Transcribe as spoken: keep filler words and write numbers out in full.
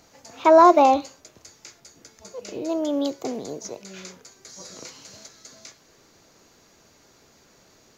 Hello there. Let me mute the music.